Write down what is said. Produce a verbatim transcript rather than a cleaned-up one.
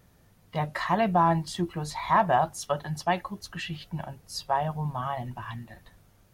Der Caleban-Zyklus Herberts wird in zwei Kurzgeschichten und zwei Romanen behandelt.